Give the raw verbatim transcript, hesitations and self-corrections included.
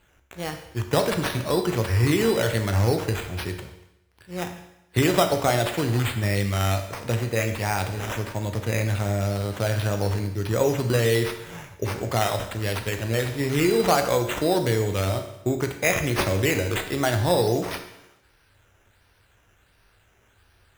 Ja. Dus dat is misschien ook iets wat heel erg in mijn hoofd is gaan zitten. Ja. Heel vaak elkaar naar het voor lief nemen. Dat je denkt, ja, dat is een soort van dat het enige vrijgezel was in de buurt die overbleef. Of elkaar af en toe juist beter aan leven. Heel vaak ook voorbeelden hoe ik het echt niet zou willen. Dus in mijn hoofd